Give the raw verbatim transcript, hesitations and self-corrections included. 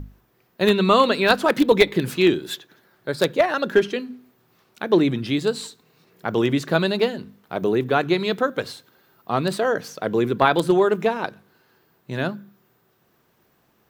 And in the moment, you know, that's why people get confused. It's like, yeah, I'm a Christian. I believe in Jesus. I believe he's coming again. I believe God gave me a purpose on this earth. I believe the Bible's the Word of God, you know?